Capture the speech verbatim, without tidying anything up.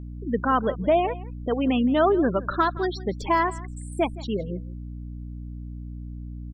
the goblet there, that we may know you have accomplished the task set to you.